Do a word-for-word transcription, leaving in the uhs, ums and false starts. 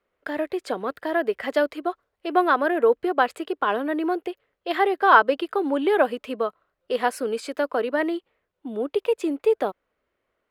କାରଟି ଚମତ୍କାର ଦେଖାଯାଉଥିବ ଏବଂ ଆମର ରୌପ୍ୟ ବାର୍ଷିକୀ ପାଳନ ନିମନ୍ତେ ଏହାର ଏକ ଆବେଗିକ ମୂଲ୍ୟ ରହିଥିବ, ଏହା ସୁନିଶ୍ଚିତ କରିବା ନେଇ ମୁଁ ଟିକେ ଚିନ୍ତିତ।